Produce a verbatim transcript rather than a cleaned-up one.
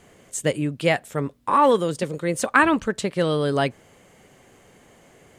that you get from all of those different greens. So I don't particularly like